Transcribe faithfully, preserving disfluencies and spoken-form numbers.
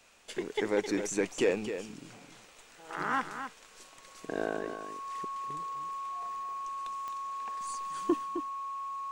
Eu vai dizer que Ken. Ai.